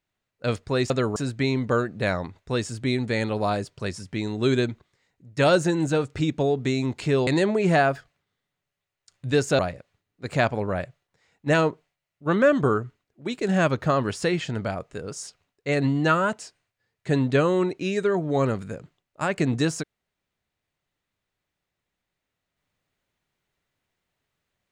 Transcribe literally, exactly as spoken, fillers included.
of places, other places being burnt down, places being vandalized, places being looted, dozens of people being killed. And then we have this riot, the Capitol riot. Now, remember, we can have a conversation about this and not condone either one of them. I can disagree.